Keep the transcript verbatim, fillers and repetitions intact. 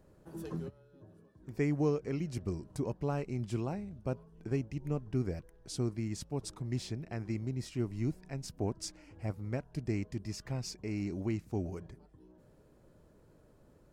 They were eligible to apply in July, but they did not do that. So the Sports Commission and the Ministry of Youth and Sports have met today to discuss a way forward.